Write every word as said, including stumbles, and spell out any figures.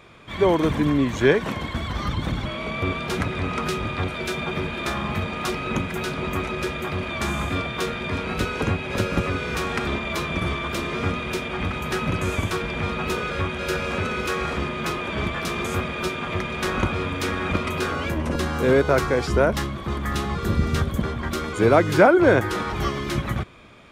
de orada dinleyecek. Evet arkadaşlar. Zehra güzel mi?